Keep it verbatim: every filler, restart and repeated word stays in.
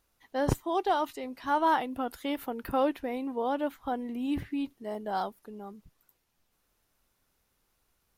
Das Foto auf dem Cover, ein Porträt von Coltrane, wurde von Lee Friedlander aufgenommen.